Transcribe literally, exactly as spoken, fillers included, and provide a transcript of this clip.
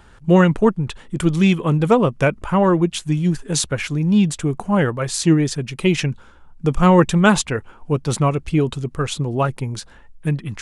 More important, it would leave undeveloped that power which the youth especially needs to acquire by serious education, the power to master what does not appeal to the personal likings and interests.